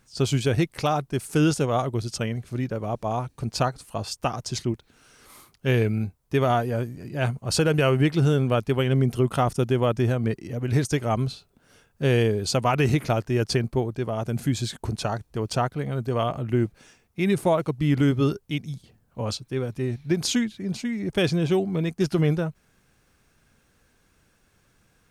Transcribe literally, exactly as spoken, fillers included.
så synes jeg helt klart, det fedeste var at gå til træning, fordi der var bare kontakt fra start til slut. Øhm, det var, ja, ja, og selvom jeg i virkeligheden var, det var en af mine drivkræfter, det var det her med, jeg ville helst ikke rammes, øh, så var det helt klart det, jeg tændte på, det var den fysiske kontakt, det var tacklingerne, det var at løbe ind i folk og blive løbet ind i også. Det var det, lidt sygt, en syg fascination, men ikke desto mindre.